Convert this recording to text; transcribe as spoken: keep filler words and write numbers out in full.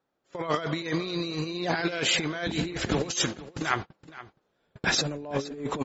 فرغ بيمينه على شماله في الغسل. نعم. أحسن الله إليكم.